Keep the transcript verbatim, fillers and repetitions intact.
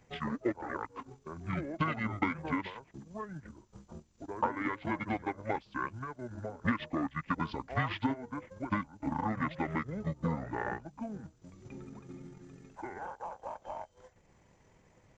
Ale jak źle wyglądam w masce. Nie szkodzi, kiedy zagwiżdżę, ty runiesz na mego guguna.